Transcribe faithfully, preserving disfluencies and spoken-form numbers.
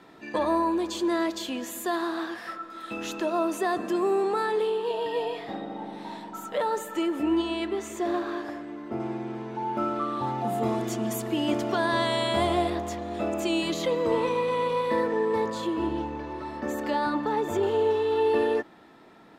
Полночь на часах, что задумали звезды в небесах. Вот не спит поэт в тишине ночи с композицией.